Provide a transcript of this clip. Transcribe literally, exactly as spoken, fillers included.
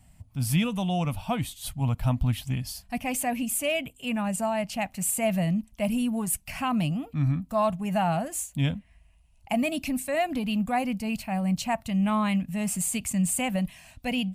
The zeal of the Lord of hosts will accomplish this. Okay, so he said in Isaiah chapter seven that he was coming, mm-hmm. God with us. Yeah. And then he confirmed it in greater detail in chapter nine, verses six and seven. But he